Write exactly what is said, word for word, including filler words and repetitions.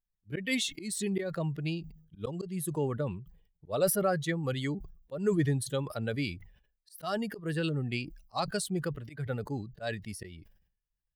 British east India company లొంగదీసుకోవడం, వలసరాజ్యం మరియు పన్ను విధించడం అన్నవి స్థానిక ప్రజల నుండి ఆకస్మిక ప్రతిఘటనకు దారితీశాయి.